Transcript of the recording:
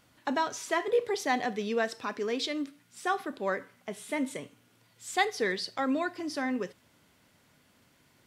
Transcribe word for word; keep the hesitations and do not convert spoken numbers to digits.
About seventy percent of the U S population self-report as sensing. Sensors are more concerned with